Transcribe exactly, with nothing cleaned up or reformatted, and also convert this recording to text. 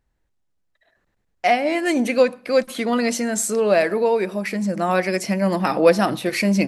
哎，那你这个给我提供了一个新的思路哎。如果我以后申请到这个签证的话，我想去申请